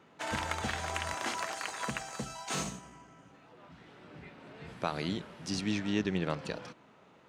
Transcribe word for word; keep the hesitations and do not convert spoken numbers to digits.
Paris, dix-huit juillet deux mille vingt-quatre.